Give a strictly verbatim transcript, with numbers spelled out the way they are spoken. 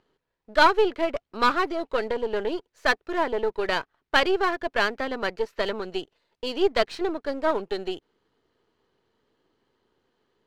గావిల్గఢ్, మహాదేవ్ కొండలలోని సత్పురాలలో కూడా పరీవాహక ప్రాంతాల మధ్య స్థలం ఉంది, ఇది దక్షిణముఖంగా ఉంటుంది.